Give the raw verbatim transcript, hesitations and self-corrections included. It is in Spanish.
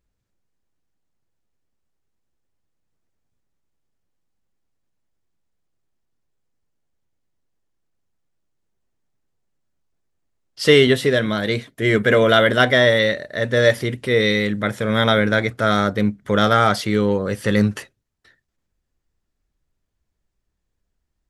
Sí, yo soy del Madrid, tío, pero la verdad que es de decir que el Barcelona, la verdad que esta temporada ha sido excelente.